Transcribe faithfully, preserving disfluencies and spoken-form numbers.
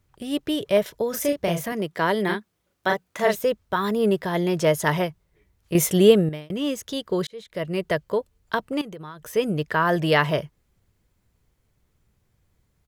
E P F O से पैसा निकालना पत्थर से पानी निकालने जैसा है, इसलिए मैंने इसकी कोशिश करने तक को अपने दिमाग से निकाल दिया है।